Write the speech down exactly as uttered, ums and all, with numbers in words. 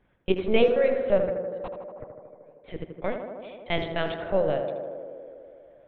Its neighboring suburbs are to the north and Mount Colah.